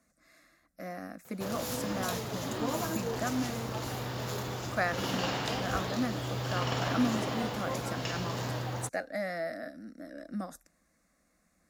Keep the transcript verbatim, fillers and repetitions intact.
Eh, för det har också lärt mig att skydda mig själv när andra människor pratar. Ja, men vi tar exempel mat, ställ, eh, mat